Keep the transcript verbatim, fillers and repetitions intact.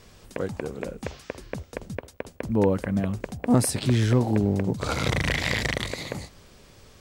Pode ter abraço. Boa, Canela. Nossa, que jogo...